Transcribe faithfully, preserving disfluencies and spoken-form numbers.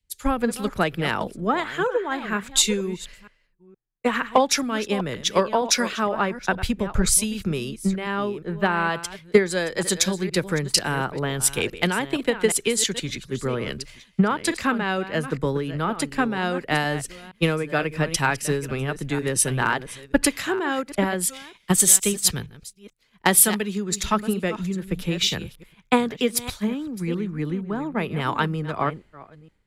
province look like now? What? How do I have to alter my image or alter how I uh, people perceive me now that there's a it's a totally different uh, landscape? And I think that this is strategically brilliant. Not to come out as the bully, not to come out as, you know, we got to cut taxes, we have to do this and that, but to come out as as a statesman, as somebody who was talking about unification. And it's playing really, really well right now. I mean, there are